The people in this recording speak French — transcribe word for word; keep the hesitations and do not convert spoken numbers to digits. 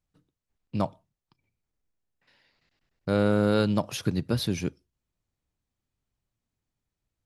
Non. Euh, non, je connais pas ce jeu.